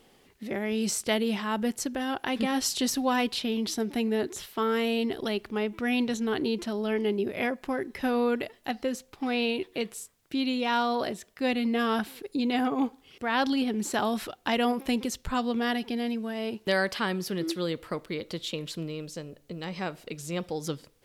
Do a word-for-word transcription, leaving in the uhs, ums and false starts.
very steady habits about, I guess. Just why change something that's fine? Like, my brain does not need to learn a new airport code at this point. It's B D L is good enough, you know. Bradley himself, I don't think is problematic in any way. There are times when it's really appropriate to change some names, and, and I have examples of